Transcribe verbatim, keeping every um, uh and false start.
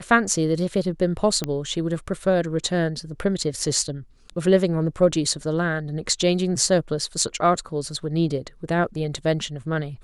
I fancy that if it had been possible, she would have preferred a return to the primitive system of living on the produce of the land and exchanging the surplus for such articles as were needed, without the intervention of money.